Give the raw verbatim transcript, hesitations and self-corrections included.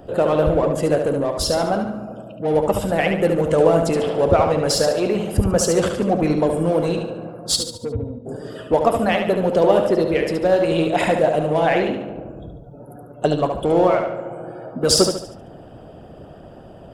ذكر له أمثلة وأقساما، ووقفنا عند المتواتر وبعض مسائله، ثم سيختم بالمظنون صدقه. وقفنا عند المتواتر باعتباره أحد أنواع المقطوع بصدق